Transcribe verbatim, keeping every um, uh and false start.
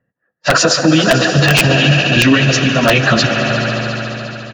successfully and intentionally during the American Civil War.